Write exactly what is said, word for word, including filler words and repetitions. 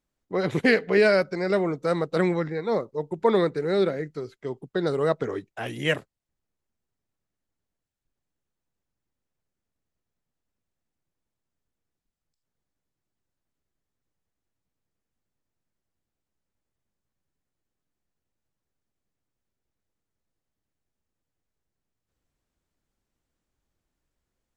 Voy, voy a voy a tener la voluntad de matar a un boliviano. No, ocupo noventa y nueve drogadictos que ocupen la droga, pero ayer.